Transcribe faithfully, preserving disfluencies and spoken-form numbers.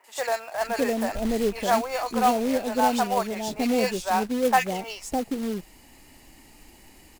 emerytem, emerytem i żałuję ogromnie, że nasza młodzież nie wyjeżdża w takie miejsce.